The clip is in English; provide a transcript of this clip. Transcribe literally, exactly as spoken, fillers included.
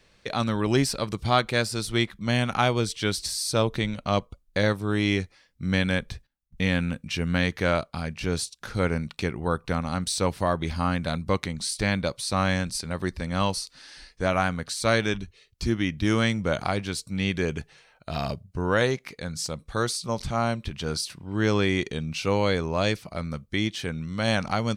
On the release of the podcast this week, man, I was just soaking up every minute in Jamaica. I just couldn't get work done. I'm so far behind on booking stand-up science and everything else that I'm excited to be doing, but I just needed a break and some personal time to just really enjoy life on the beach. And man, I went